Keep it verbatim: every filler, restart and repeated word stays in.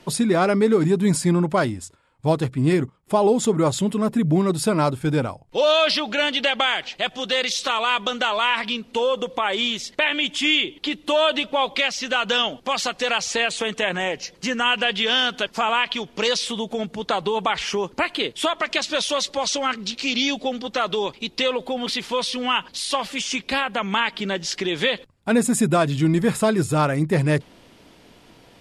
auxiliar a melhoria do ensino no país. Walter Pinheiro falou sobre o assunto na tribuna do Senado Federal. Hoje o grande debate é poder instalar a banda larga em todo o país, permitir que todo e qualquer cidadão possa ter acesso à internet. De nada adianta falar que o preço do computador baixou. Para quê? Só para que as pessoas possam adquirir o computador e tê-lo como se fosse uma sofisticada máquina de escrever? A necessidade de universalizar a internet